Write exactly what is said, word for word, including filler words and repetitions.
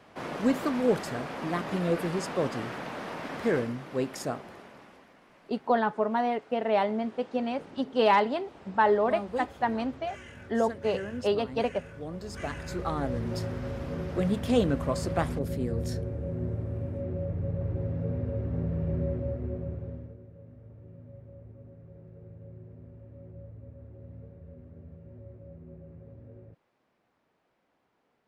With the water lapping over his body, Piran wakes up. Y con la forma de que realmente quién es y que alguien valore exactamente lo que ella quiere que sea. Wanders back to Ireland when he came across a battlefield.